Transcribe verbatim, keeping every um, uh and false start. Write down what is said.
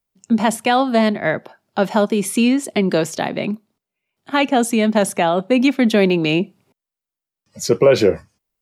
and Pascal Van Erp of Healthy Seas and Ghost Diving. Hi, Kelsey and Pascal. Thank you for joining me. It's a pleasure.